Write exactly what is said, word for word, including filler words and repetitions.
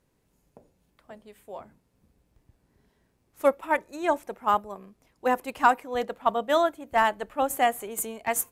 twenty-four. For part E of the problem, we have to calculate the probability that the process is in S